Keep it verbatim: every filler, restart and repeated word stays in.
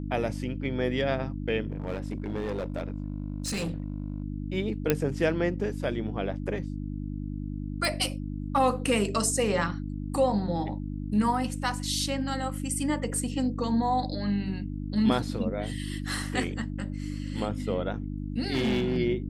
a las cinco y media pm o a las cinco y media de la tarde. Sí. Y presencialmente salimos a las tres. Pues, eh, ok, o sea, como no estás yendo a la oficina, te exigen como un... un... Más horas. Sí, más horas. Mm. Y,